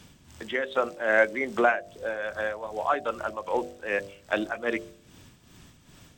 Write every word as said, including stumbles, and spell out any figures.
جيسون جرينبلات وأيضا المبعوث الأمريكي